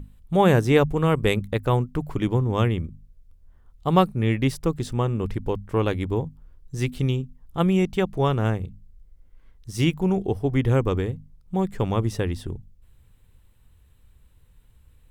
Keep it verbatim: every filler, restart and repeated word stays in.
মই আজি আপোনাৰ বেংক একাউণ্টটো খুলিব নোৱাৰিম। আমাক নিৰ্দিষ্ট কিছুমান নথি-পত্ৰ লাগিব যিখিনি আমি এতিয়া পোৱা নাই। যিকোনো অসুবিধাৰ বাবে মই ক্ষমা বিচাৰিছোঁ।